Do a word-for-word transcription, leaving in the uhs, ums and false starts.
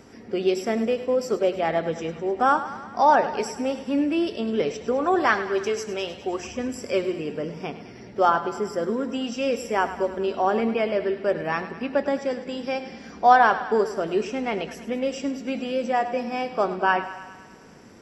तो ये संडे को सुबह ग्यारह बजे होगा और इसमें हिंदी इंग्लिश दोनों लैंग्वेजेस में क्वेश्चंस अवेलेबल हैं, तो आप इसे जरूर दीजिए। इससे आपको अपनी ऑल इंडिया लेवल पर रैंक भी पता चलती है और आपको सॉल्यूशन एंड एक्सप्लेनेशंस भी दिए जाते हैं। कॉम्बैट